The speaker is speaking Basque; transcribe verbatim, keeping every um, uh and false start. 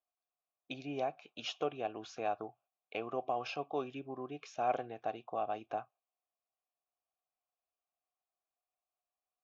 Hiriak historia luzea du, Europa osoko hiribururik zaharrenetarikoa baita.